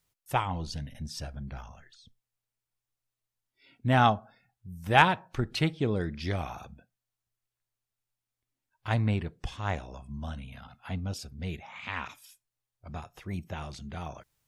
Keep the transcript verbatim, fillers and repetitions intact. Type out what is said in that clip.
thousand seven dollars. Now, that particular job, I made a pile of money on. I must have made half, about three thousand dollars.